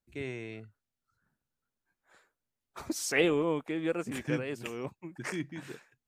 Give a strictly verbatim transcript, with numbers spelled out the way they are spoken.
que... No sé, weón, ¿qué mierda significará eso, weón?